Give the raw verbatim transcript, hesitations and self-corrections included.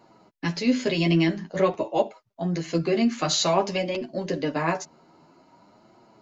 Natuerferieningen roppe op om de fergunning foar sâldwinning ûnder de waard te hâlden.